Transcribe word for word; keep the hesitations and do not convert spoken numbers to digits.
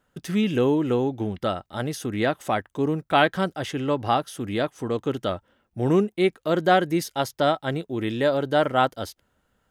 पृथ्वी ल्हव ल्हव घुंवता आनी सुर्याक फाट करून काळखांत आशिल्लो भाग सुर्याक फुडो करता, म्हुणून एक अर्दार दीस आसता आनी उरिल्ले अर्दार रात आस